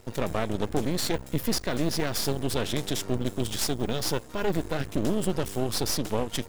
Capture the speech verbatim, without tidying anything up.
o trabalho da polícia e fiscalize a ação dos agentes públicos de segurança para evitar que o uso da força se volte